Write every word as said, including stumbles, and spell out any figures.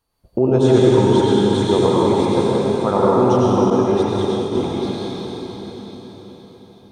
Una circumscripció lingüística per a alguns normalistes polítics.